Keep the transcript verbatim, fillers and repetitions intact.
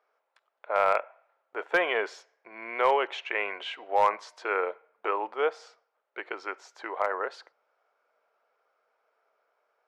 Uh, the thing is, no exchange wants to build this because it's too high risk.